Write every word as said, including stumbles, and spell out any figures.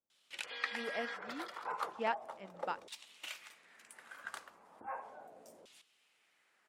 U S D, Kyat, and Baht.